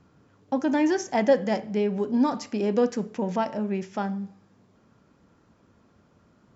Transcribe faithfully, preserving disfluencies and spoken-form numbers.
organisers added that they would not be able to provide a refund